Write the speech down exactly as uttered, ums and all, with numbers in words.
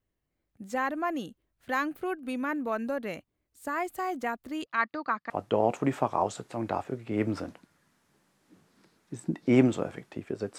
Germany, Frankfurt বিমান বন্দরে সাই সাই যাত্রী আটক আকা Dort, wo die Voraussetzungen dafür gegeben sind. Die sind ebenso effektiv. Wir setzen